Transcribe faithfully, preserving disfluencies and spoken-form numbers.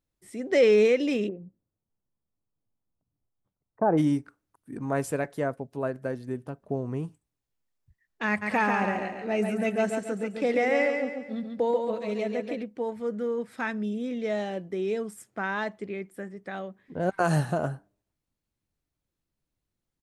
Se dele. Cara, e. Mas será que a popularidade dele tá como, hein? A cara, mas o negócio é todo que ele é um povo, ele é daquele povo do família, Deus, pátria, etc e tal. Ah,